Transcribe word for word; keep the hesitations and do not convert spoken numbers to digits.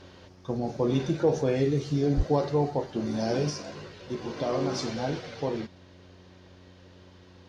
Como político fue elegido en cuatro oportunidades diputado nacional por el